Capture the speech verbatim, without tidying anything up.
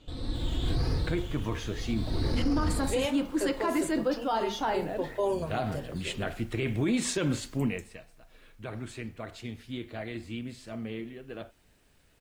Cred că vor sosi în curând. Masa să fie pusă ca de sărbătoare, Shiner. Da, nici n-ar fi trebuit să-mi spuneți asta. Dar nu se întoarce în fiecare zi Miss Amelia de la...